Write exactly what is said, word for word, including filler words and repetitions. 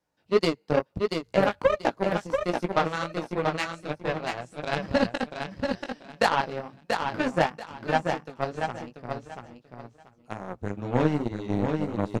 Gli ho detto, gli ho detto, e racconta come se stessi parlando con un extraterrestre. Dario, Dario, cos'è l'assetto balsamico? Ah, per noi, noi